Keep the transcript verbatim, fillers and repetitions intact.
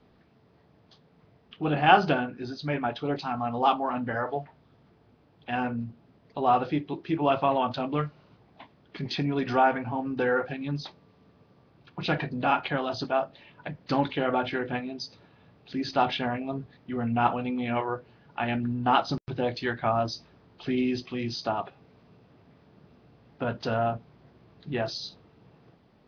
what it has done is it's made my Twitter timeline a lot more unbearable, and a lot of the people, people I follow on Tumblr continually driving home their opinions, which I could not care less about. I don't care about your opinions. Please stop sharing them. You are not winning me over. I am not sympathetic to your cause. Please, please stop. But, uh, yes.